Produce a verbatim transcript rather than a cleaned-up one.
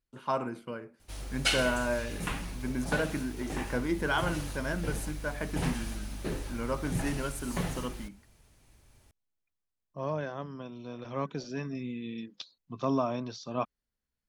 الحر شوية. انت بالنسبة لك ال... كبيئة العمل تمام، بس انت حتة ال... الإرهاق الذهني بس اللي مأثرة فيك. اه يا عم، ال- الإرهاق الذهني مطلع عيني الصراحة.